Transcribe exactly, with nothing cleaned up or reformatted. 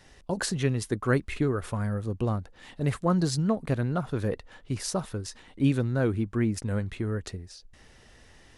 Oxygen is the great purifier of the blood, and if one does not get enough of it, he suffers, even though he breathes no impurities.